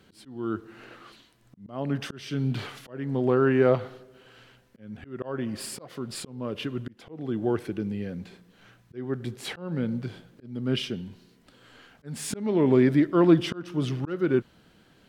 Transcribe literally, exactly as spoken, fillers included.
who were malnutritioned, fighting malaria, and who had already suffered so much, it would be totally worth it in the end. They were determined in the mission. And similarly, the early church was riveted.